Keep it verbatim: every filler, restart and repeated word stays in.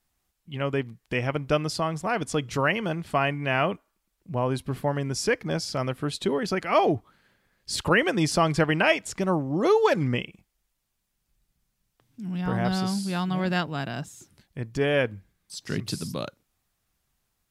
you know, they they haven't done the songs live. It's like Draymond finding out while he's performing The Sickness on their first tour. He's like, oh, screaming these songs every night's going to ruin me. We all Perhaps know. We all know where that led us. It did. Straight Some, to the butt.